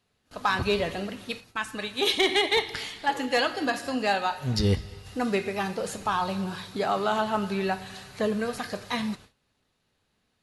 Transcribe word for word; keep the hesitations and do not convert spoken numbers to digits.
Kepanggih datang mriki Mas mriki. Lajeng dalem tembah setunggal, Pak. Nggih. Nembe pikantuk sepaling. Ya Allah alhamdulillah. Dalem niku saged em